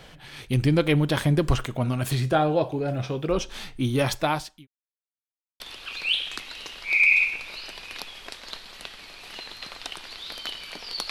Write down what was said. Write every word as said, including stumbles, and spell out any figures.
Y entiendo que hay mucha gente pues que cuando necesita algo acude a nosotros y ya estás.